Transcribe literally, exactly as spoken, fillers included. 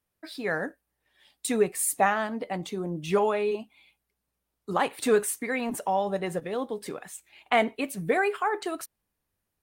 here to expand and to enjoy life, to experience all that is available to us. And it's very hard to experience